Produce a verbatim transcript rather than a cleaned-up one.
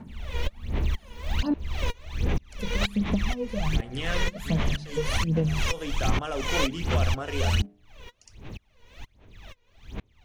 Gainean, hogeita hamalau hiriko armarria du.